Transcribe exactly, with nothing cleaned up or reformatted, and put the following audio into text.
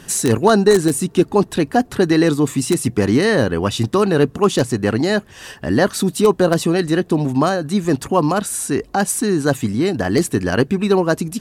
rwandaises ainsi que contre quatre de leurs officiers supérieurs. Washington reproche à ces dernières leur soutien opérationnel direct au mouvement du vingt-trois mars à ses affiliés dans l'Est de la République démocratique du